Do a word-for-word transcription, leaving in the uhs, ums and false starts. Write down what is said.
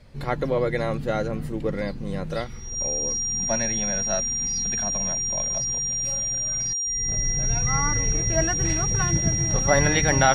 खाटू बाबा के नाम से आज हम शुरू कर रहे हैं अपनी यात्रा और बने रहिए मेरे साथ, दिखाता हूँ मैं आपको अगला आपको। तो फाइनली खंडार